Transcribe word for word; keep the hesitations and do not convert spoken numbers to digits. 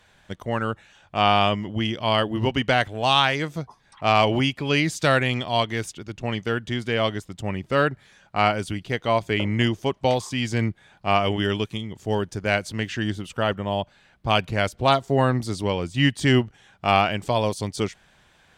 the corner. Um, we are we will be back live uh, weekly starting August the twenty-third, Tuesday, August the twenty-third, uh, as we kick off a new football season. Uh, we are looking forward to that. So make sure you subscribe on all podcast platforms as well as YouTube, uh, and follow us on social